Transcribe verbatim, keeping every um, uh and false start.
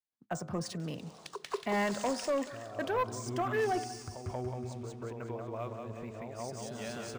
as opposed to me. And also, the dogs don't really like poems written about love and anything else. Yeah.